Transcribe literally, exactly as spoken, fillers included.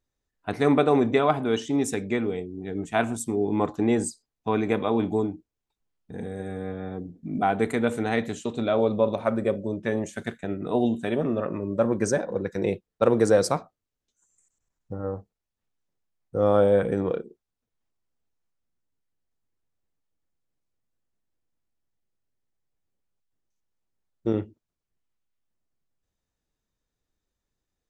هتلاقيهم بدأوا من الدقيقة واحد وعشرين يسجلوا، يعني مش عارف اسمه مارتينيز هو اللي جاب أول جون. آه بعد كده في نهاية الشوط الأول برضه حد جاب جون تاني، مش فاكر كان أول تقريبا من ضربة جزاء ولا كان إيه؟ ضربة جزاء صح؟ آه. آه الم-